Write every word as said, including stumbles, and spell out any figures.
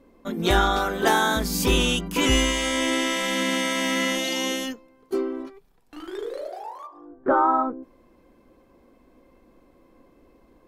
よろしく。